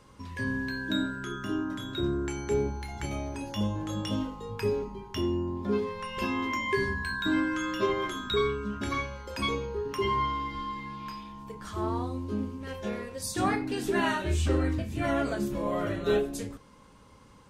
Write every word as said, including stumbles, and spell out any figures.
The calm after the stork is rather short if you're left for and left to